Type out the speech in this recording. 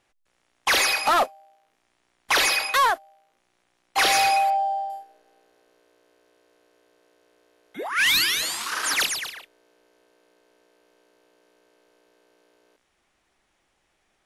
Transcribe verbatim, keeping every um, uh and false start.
Up! Up!